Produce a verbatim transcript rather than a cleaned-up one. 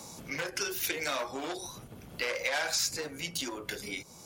Mittelfinger hoch, der erste Videodreh.